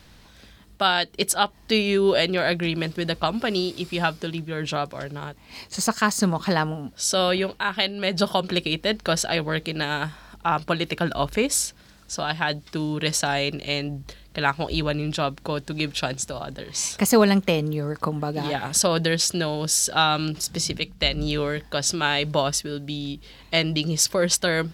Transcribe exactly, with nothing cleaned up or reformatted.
But it's up to you and your agreement with the company if you have to leave your job or not. So sa kaso mo, kala mo? So yung akin medyo complicated because I work in a uh, political office. So I had to resign and kailangan kong iwan yung job ko to give chance to others. Kasi walang tenure, kumbaga. Yeah, so there's no um, specific tenure because my boss will be ending his first term